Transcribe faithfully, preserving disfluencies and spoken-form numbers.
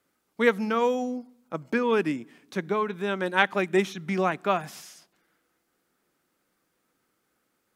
We have no ability to go to them and act like they should be like us.